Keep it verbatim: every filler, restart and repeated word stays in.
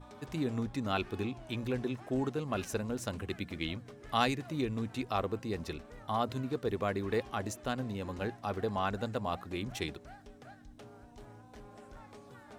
ആയിരത്തി എണ്ണൂറ്റി നാൽപ്പതിൽ ഇംഗ്ലണ്ടിൽ കൂടുതൽ മത്സരങ്ങൾ സംഘടിപ്പിക്കുകയും ആയിരത്തി എണ്ണൂറ്റി അറുപത്തിയഞ്ചിൽ ആധുനിക പരിപാടിയുടെ അടിസ്ഥാന നിയമങ്ങൾ അവിടെ മാനദണ്ഡമാക്കുകയും ചെയ്തു.